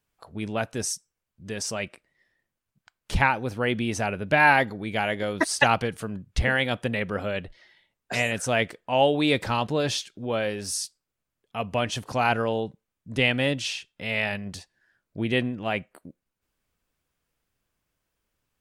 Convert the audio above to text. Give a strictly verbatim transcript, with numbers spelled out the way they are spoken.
we let this this like cat with rabies out of the bag. We got to go stop it from tearing up the neighborhood. And it's like all we accomplished was a bunch of collateral damage, and we didn't like